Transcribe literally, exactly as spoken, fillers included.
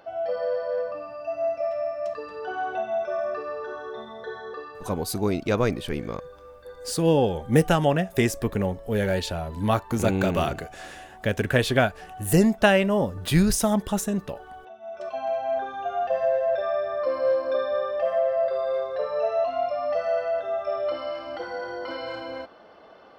とかもすごいやばいんでしょ今。そうメタもね Facebook の親会社マック・ザッカーバーグがやってる会社が全体の じゅうさんパーセント